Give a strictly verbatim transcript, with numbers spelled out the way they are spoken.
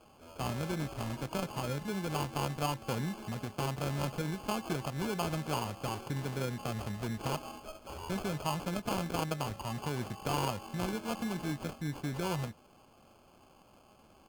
การไม่ได้ในทางจะแก้ไขเรื่องเวลาการปราบฝนมาติดตามรายงานเชิงวิเคราะห์เกี่ยวกับนโยบายดังกล่าวจากคุณดำเนินการสมบูรณ์ครับในส่วนของสถานการณ์การระบาดของโควิด สิบเก้านายกรัฐมนตรีจัสติน ทรูโด